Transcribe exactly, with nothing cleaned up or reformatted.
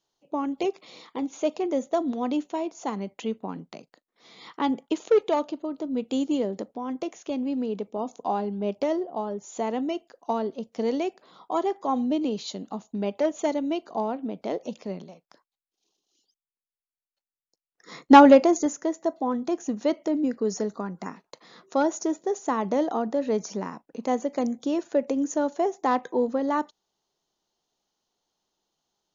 Pontic, and second is the modified sanitary Pontic. And if we talk about the material, the Pontics can be made up of all metal, all ceramic, all acrylic, or a combination of metal ceramic or metal acrylic. Now let us discuss the Pontics with the mucosal contact. First is the saddle or the ridge lap. It has a concave fitting surface that overlaps